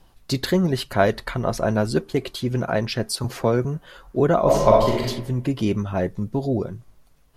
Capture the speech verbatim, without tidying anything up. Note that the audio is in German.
Die Dringlichkeit kann aus einer subjektiven Einschätzung folgen oder auf objektiven Gegebenheiten beruhen.